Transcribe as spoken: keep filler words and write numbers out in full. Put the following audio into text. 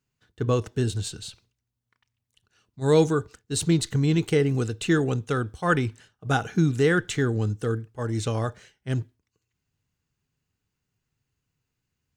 to both businesses. Moreover, this means communicating with a tier one third party about who their tier one third parties are and